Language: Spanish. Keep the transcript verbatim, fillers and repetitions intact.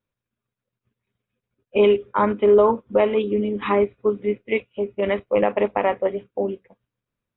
El Antelope Valley Union High School District gestiona escuelas preparatorias públicas.